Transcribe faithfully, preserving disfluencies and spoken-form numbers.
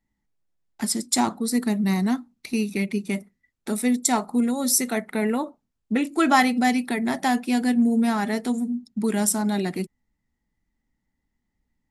अच्छा, चाकू से करना है ना। ठीक है ठीक है। तो फिर चाकू लो, उससे कट कर लो। बिल्कुल बारीक बारीक करना, ताकि अगर मुंह में आ रहा है तो वो बुरा सा ना लगे।